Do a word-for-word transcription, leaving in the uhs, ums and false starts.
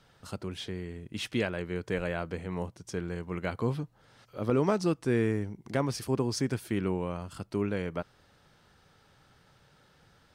החתול שהשפיע עליי ויותר היה בהמות אצל בולגקוב. אבל לעומת זאת, גם בספרות הרוסית אפילו, החתול...